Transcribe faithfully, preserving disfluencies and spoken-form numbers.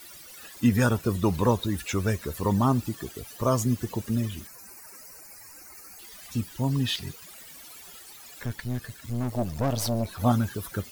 И вярата в доброто и в човека, в романтиката, в празните копнежи. Ти помниш ли как някак много бързо ме хванаха в